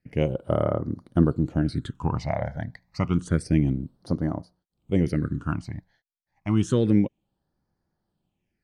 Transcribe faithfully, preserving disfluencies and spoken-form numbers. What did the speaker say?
like a um, Ember Concurrency course out, I think. Acceptance testing and something else. I think it was Ember Concurrency. And we sold them